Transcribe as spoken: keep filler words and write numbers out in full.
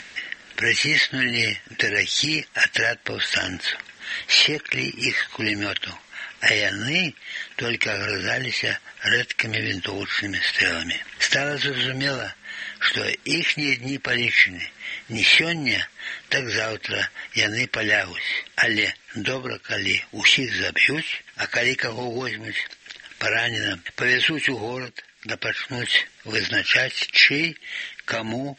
Притиснули дураки отряд повстанцев, секли их кулеметов, а яны только огрызалися редкими винтовочными стрелами. Стало зразумела, что ихние дни полічены. Не сёння, так завтра яны полягуць. Але добра, калі усіх заб'юць, а калі каго возьмуць параненым, повезуть у город, да пачнуць вызначаць, чый, кому